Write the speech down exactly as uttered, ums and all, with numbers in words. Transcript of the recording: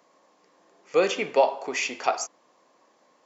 Virgie bought Kushikatsu